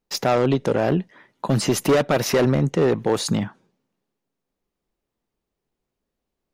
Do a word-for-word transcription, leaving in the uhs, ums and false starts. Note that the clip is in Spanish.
Estado litoral, consistía parcialmente de Bosnia.